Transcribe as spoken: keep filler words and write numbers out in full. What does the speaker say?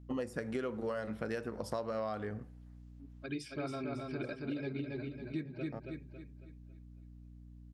هم يسجلوا جوان، فدي هتبقى صعبة قوي عليهم. باريس فعلا فرقة تقيلة جدا جدا جدا.